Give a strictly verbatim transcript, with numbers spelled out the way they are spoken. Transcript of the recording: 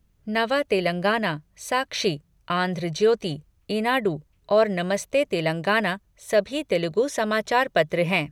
नवा तेलंगाना, साक्षी, आंध्र ज्योति, ईनाडू और नमस्ते तेलंगाना सभी तेलुगु समाचार पत्र हैं।